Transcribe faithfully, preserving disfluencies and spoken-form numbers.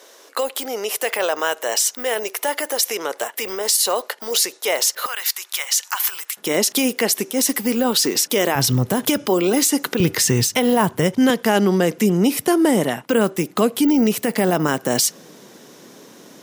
Κόκκινη νύχτα Καλαμάτας. Με ανοιχτά καταστήματα, τιμές σοκ, μουσικές, χορευτικές, αθλητικές και εικαστικές εκδηλώσεις, κεράσματα και πολλές εκπλήξεις. Ελάτε να κάνουμε τη νύχτα μέρα. Πρώτη Κόκκινη νύχτα Καλαμάτας.